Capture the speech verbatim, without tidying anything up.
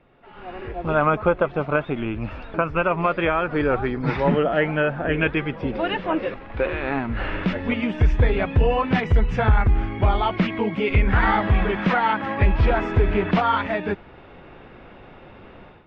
Und einmal kurz auf der Fresse liegen. Kannst nicht auf Materialfehler schieben, das war wohl eigener, eigener Defizit. Bam. We used to stay up all night sometimes while our people getting high, we would cry and just to get by had to